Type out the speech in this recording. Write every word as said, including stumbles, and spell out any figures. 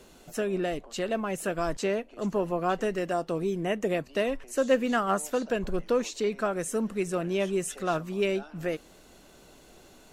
țările cele mai sărace, împovărate de datorii nedrepte, să devină astfel pentru toți cei care sunt prizonierii sclaviei vechi.